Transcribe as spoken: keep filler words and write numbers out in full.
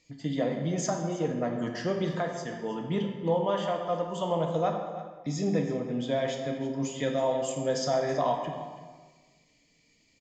Yani bir insan niye yerinden göçüyor? Birkaç sebebi oluyor. Bir, normal şartlarda bu zamana kadar bizim de gördüğümüz veya işte bu Rusya'da olsun vesaire ya da Afrika